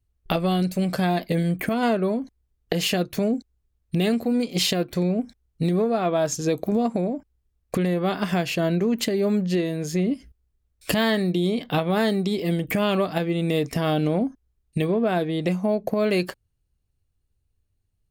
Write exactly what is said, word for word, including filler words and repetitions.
Abantu nka emitwaro eshatu n'enkumi ishatu nibo babasize kubaho kureba aha shanduukya y'omugyenzi, kandi abandi emitwaro abiri n'etaano nibo babireho kwoleka.